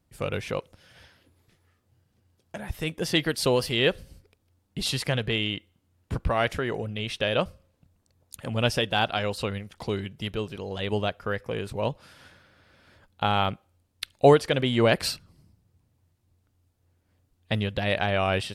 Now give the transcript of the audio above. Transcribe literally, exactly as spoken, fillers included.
Photoshop. And I think the secret sauce here is just going to be proprietary or niche data. And when I say that, I also include the ability to label that correctly as well. Um, or it's going to be U X. And your A I is just